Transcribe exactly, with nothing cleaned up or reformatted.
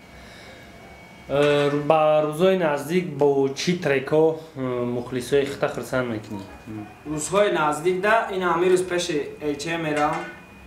با روزهای نزدیک با چی تریکا مخلصای خطا خرسند میکنی؟ روزهای نزدیک ده این همه روز پیش ایچه میرم